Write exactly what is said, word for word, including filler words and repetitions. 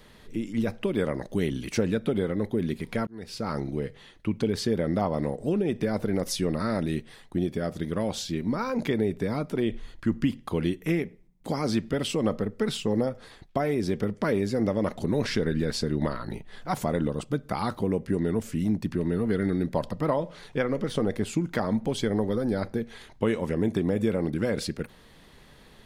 Gli attori erano quelli, cioè gli attori erano quelli che carne e sangue tutte le sere andavano o nei teatri nazionali, quindi teatri grossi, ma anche nei teatri più piccoli, e quasi persona per persona, paese per paese, andavano a conoscere gli esseri umani, a fare il loro spettacolo, più o meno finti, più o meno veri, non importa, però erano persone che sul campo si erano guadagnate. Poi ovviamente i media erano diversi, per